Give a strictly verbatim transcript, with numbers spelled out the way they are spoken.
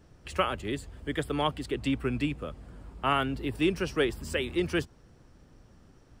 strategies because the markets get deeper and deeper. And if the interest rates, say interest